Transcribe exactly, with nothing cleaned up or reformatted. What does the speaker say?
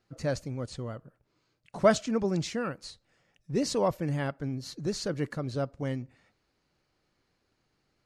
testing whatsoever. Questionable insurance. This often happens, this subject comes up when